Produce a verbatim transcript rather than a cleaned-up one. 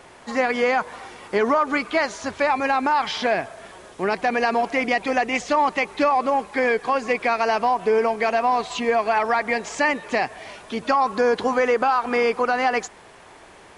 derrière. Et Rodriguez ferme la marche. On entame la montée, bientôt la descente. Hector donc euh, cross d'écart à l'avant, de longueur d'avance sur Arabian Saint qui tente de trouver les barres mais condamné à l'extérieur.